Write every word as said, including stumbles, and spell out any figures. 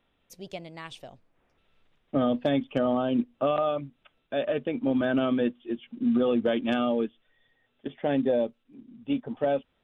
this weekend in Nashville? Uh, thanks, Caroline. Um, I, I think momentum, it's it's really right now is just trying to decompress